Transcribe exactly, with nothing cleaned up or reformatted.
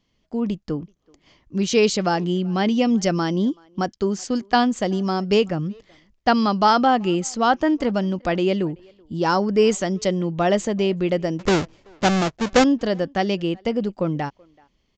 ಕೂಡಿತ್ತು. ವಿಶೇಷವಾಗಿ ಮರಿಯಮ್ ಜಮಾನಿ ಮತ್ತು ಸುಲ್ತಾನ್ ಸಲೀಮಾ ಬೇಗಂ ತಮ್ಮ ಬಾಬಾಗೆ ಸ್ವಾತಂತ್ರ್ಯವನ್ನು ಪಡೆಯಲು ಯಾವುದೇ ಸಂಚನ್ನು ಬಳಸದೆ ಬಿಡದಂತೆ ತಮ್ಮ ಕುತಂತ್ರದ ತಲೆಗೆ ತೆಗೆದುಕೊಂಡ.